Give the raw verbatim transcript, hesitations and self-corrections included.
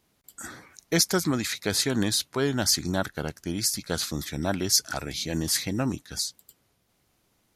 Estas modificaciones pueden asignar características funcionales a regiones genómicas.